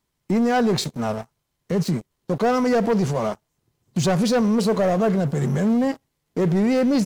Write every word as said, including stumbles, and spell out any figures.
Είναι άλλη εξυπνάρα. Έτσι. Το κάναμε για πρώτη φορά. Τους αφήσαμε μέσα στο καραβάκι να περιμένουν, επειδή εμείς